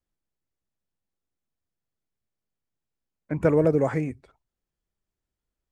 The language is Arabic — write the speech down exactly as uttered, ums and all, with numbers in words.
انت الولد الوحيد؟